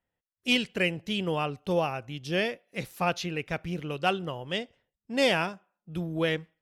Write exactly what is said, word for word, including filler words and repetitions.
Il Trentino Alto Adige, è facile capirlo dal nome, ne ha due.